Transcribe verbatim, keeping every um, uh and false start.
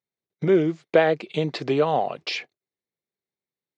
Move back into the arch.